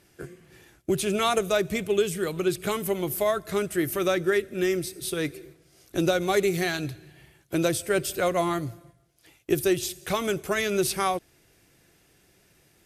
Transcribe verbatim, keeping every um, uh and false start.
which is not of thy people Israel, but is come from a far country for thy great name's sake, and thy mighty hand, and thy stretched out arm. If they come and pray in this house,